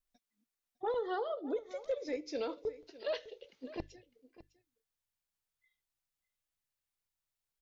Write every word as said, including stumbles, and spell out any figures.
Aham, muito inteligente, não? Nunca tinha.